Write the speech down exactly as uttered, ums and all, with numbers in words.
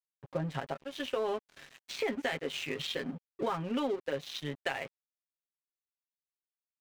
观察到，就是说现在的学生，网络的时代，